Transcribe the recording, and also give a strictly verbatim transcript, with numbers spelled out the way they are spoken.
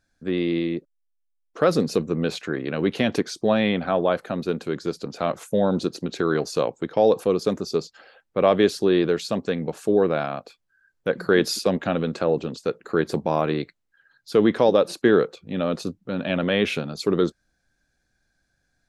the presence of the mystery. You know, we can't explain how life comes into existence, how it forms its material self. We call it photosynthesis, but obviously there's something before that that creates some kind of intelligence, that creates a body. So we call that spirit. You know, it's an animation. It's sort of as